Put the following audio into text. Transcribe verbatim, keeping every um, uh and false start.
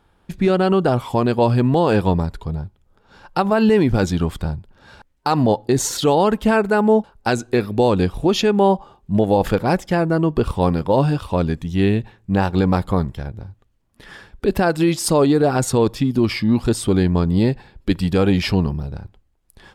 بیارن و در خانقاه ما اقامت کنن. اول نمیپذیرفتن، اما اصرار کردم و از اقبال خوش ما موافقت کردن و به خانقاه خالدیه نقل مکان کردن. به تدریج سایر اساتید و شیوخ سلیمانیه به دیدار ایشون اومدن.